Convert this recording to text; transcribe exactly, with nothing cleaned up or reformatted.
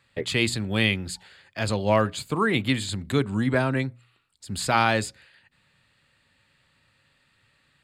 chasing wings as a large three. It gives you some good rebounding, some size.